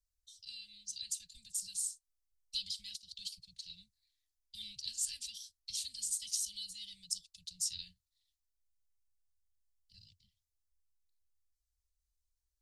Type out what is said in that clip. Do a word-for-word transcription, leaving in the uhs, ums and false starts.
ähm, so ein, zwei Kumpels, die das, glaube ich, mehrfach durchgeguckt haben. Und es ist einfach, ich finde, das ist richtig so eine Serie mit Suchtpotenzial. Ja.